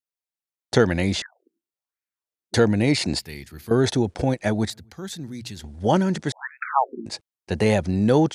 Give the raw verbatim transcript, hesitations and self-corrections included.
Termination. Termination stage refers to a point at which the person reaches one hundred percent confidence that they have no